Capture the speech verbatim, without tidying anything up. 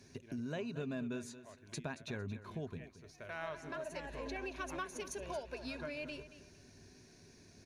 Labour members to back Jeremy Corbyn. Massive. Jeremy has massive support, but you really...